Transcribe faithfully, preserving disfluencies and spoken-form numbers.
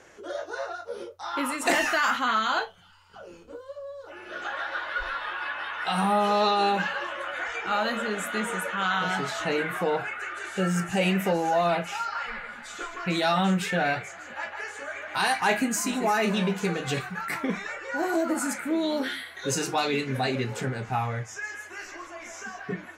Is his head that hard? Oh. Oh, this is this is hard. This is painful. This is painful to watch. Yamcha. I I can see why he became a joke. Oh, this is cruel. This is why we didn't invite you to the Tournament of Power.